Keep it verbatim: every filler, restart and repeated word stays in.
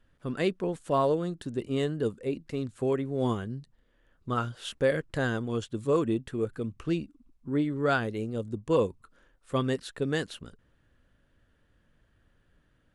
From April following to the end of eighteen forty-one, my spare time was devoted to a complete rewriting of the book from its commencement.